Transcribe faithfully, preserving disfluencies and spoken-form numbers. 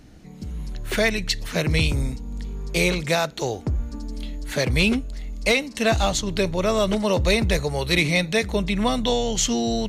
Félix Fermín, el Gato. Fermín entra a su temporada número veinte como dirigente, continuando su